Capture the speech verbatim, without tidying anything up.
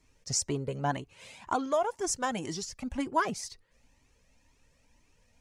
to spending money. A lot of this money is just a complete waste.